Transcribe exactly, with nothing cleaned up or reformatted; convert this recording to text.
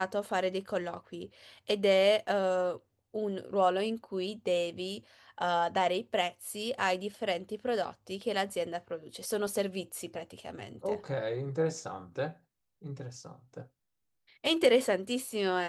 a fare dei colloqui ed è, uhm, un ruolo in cui devi, uhm, dare i prezzi ai differenti prodotti che l'azienda produce. Sono servizi praticamente. Ok, interessante, interessante. È interessantissimo,